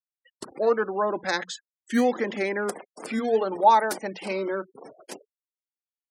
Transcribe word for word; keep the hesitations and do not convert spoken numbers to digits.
Ordered Rotopax fuel container, fuel and water container.